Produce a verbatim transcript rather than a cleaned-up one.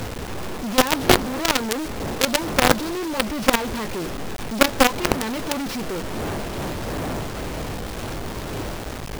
Glass দিয়ে বুড়ো আঙুল এবং তর্জনীর মধ্যে জাল থাকে, যা পকেট নামে পরিচিত।